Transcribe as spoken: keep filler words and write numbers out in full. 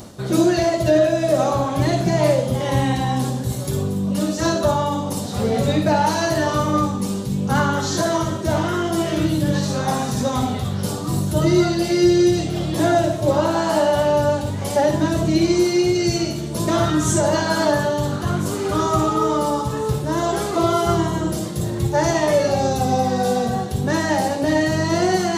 Tous les deux on était bien, nous avons joué du ballon en chantant une chanson. Une fois, elle m'a dit comme ça, mon enfant, elle